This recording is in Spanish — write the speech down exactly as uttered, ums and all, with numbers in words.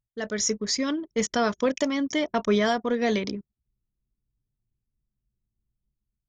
La persecución estaba fuertemente apoyada por Galerio.